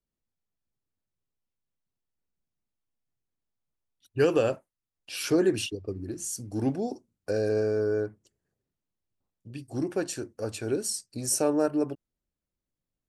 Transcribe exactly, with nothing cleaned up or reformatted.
Ya da şöyle bir şey yapabiliriz. Grubu eee, bir grup açı- açarız. İnsanlarla bu